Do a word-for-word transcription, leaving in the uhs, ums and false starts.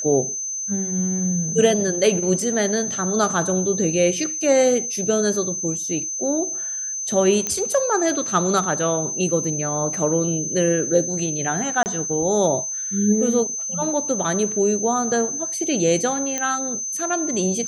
고 음, 그랬는데 요즘에는 다문화 가정도 되게 쉽게 주변에서도 볼 수 있고 저희 친척만 해도 다문화 가정이거든요. 결혼을 외국인이랑 해가지고. 음, 그래서 그런 것도 많이 보이고 하는데 확실히 예전이랑 사람들이 인식